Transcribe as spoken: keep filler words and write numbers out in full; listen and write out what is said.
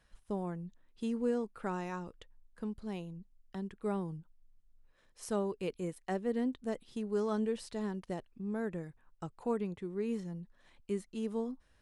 thorn, he will cry out, complain, and groan. So it is evident that he will understand that murder, according to reason, is evil,